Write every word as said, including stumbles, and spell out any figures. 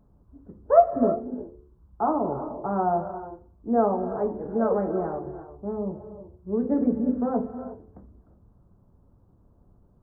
Christmas? Oh, uh, no, I, not right now. Oh, we're gonna be defrosted.